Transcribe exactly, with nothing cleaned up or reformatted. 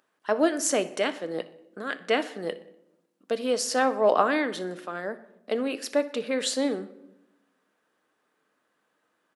I wouldn't say definite, not definite, but he has several irons in the fire, and we expect to hear soon.